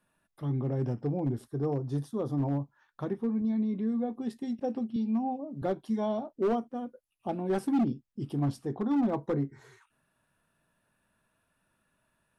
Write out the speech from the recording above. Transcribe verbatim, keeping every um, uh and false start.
間ぐらいだと思うんですけど、実はそのカリフォルニアに留学していた時の学期が終わった、あの、休みに行きまして、これもやっぱり